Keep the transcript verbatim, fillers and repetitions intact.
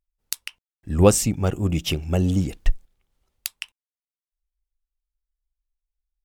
Lwasi mar odiochieng' maliet.